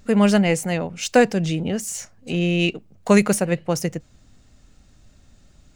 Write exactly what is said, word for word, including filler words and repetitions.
koji možda ne znaju što je to Genius i koliko sad već postoji